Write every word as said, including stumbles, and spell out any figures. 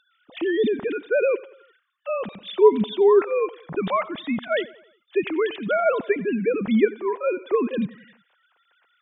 Can we just get it set up? Um, some sort of democracy type situation, but I don't think there's gonna be a through until then.